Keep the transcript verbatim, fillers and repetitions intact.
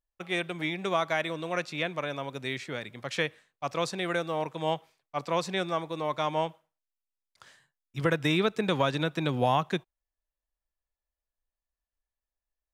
കേട്ടും വീണ്ടും ആ കാര്യം ഒന്നും കൂടെ ചെയ്യാൻ പറഞ്ഞാൽ നമുക്ക് ദേഷ്യമായിരിക്കും. പക്ഷേ പത്രോസിനെ ഇവിടെ ഒന്ന് ഓർക്കുമോ? പത്രോസിനെ ഒന്ന് നമുക്ക് നോക്കാമോ? ഇവിടെ ദൈവത്തിൻ്റെ വചനത്തിൻ്റെ വാക്ക്